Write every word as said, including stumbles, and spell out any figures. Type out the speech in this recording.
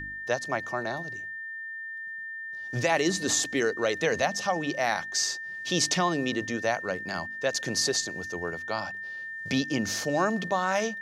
That's my carnality. That is the Spirit right there. That's how he acts. He's telling me to do that right now. That's consistent with the Word of God. Be informed by